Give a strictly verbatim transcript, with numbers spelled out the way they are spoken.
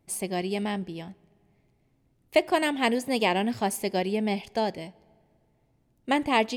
خواستگاری من بیان. فکر کنم هنوز نگران خواستگاری مهرداده. من ترجیح